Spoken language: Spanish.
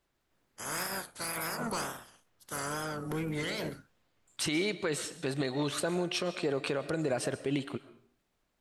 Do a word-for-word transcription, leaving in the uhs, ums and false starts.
Ah, caramba. Está muy bien. Sí, pues, pues me gusta mucho, quiero, quiero aprender a hacer películas.